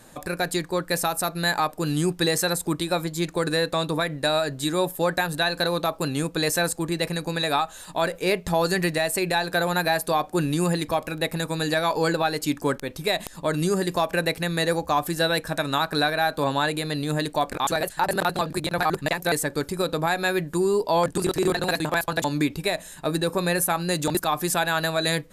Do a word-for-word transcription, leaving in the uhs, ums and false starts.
Software का cheat code के साथ साथ मैं आपको न्यू प्लेसर स्कूटी का भी चीट कोड दे देता हूँ। तो भाई जीरो फोर टाइम्स डायल करोगे तो आपको न्यू प्लेसर स्कूटी देखने को मिलेगा, और एट थाउजेंड जैसे ही डायल करोगे ना गैस तो आपको न्यू हेलीकॉप्टर देखने को मिल जाएगा ओल्ड वाले चीट कोड पे, ठीक है। और न्यू हेलीकॉप्टर देखने में मेरे को काफी ज्यादा खतरनाक लग रहा है, तो हमारे गेम में न्यू हेलीकॉप्टर दे सकते हो, ठीक है। तो भाई मैं अभी टू और टू जीरो थ्री, ठीक है। अभी देखो मेरे सामने ज़ॉम्बी काफी सारे आने वाले हैं,